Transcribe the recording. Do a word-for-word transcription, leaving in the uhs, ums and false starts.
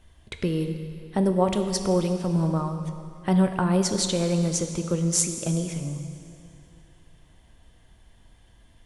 pale, and the water was pouring from her mouth, and her eyes were staring as if they couldn't see anything.